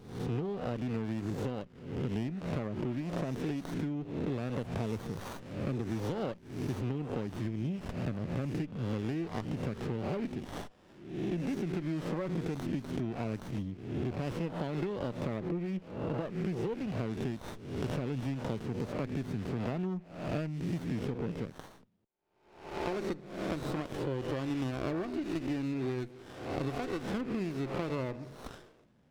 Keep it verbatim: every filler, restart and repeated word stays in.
no ordinary resort. The name Karapuri translates to Land of Palaces, and the resort is known for its unique and authentic Malay architectural heritage. In this interview, Sarakitan speaks to Alex Lee, the passionate founder of Karapuri, about preserving heritage, the challenging cultural perspectives in Terengganu, and his future projects. Alex, thanks so much for joining me. I want to begin with uh, the fact that Karapuri is quite a